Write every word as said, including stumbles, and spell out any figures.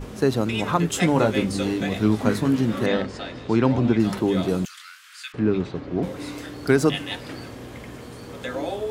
세션, 뭐 함춘호라든지 뭐 들국화 손진태 뭐 이런 분들이 또 이제 연주 들려줬었고, 그래서